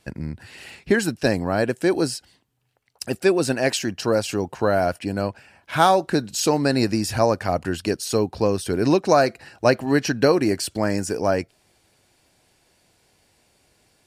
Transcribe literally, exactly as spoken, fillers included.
And here's the thing, right? If it was, if it was an extraterrestrial craft, you know, how could so many of these helicopters get so close to it? It looked like, like Richard Doty explains it, like